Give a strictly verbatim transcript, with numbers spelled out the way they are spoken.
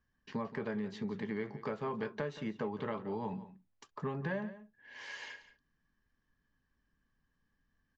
중학교 다니는 친구들이 외국 가서 몇 달씩 있다 오더라고. 그런데